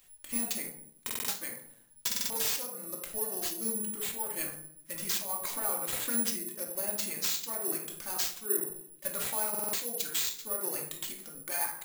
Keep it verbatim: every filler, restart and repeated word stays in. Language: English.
Panting, gasping, all of a sudden the portal loomed before him, and he saw a crowd of frenzied Atlanteans struggling to pass through, and a file of soldiers struggling to keep them back.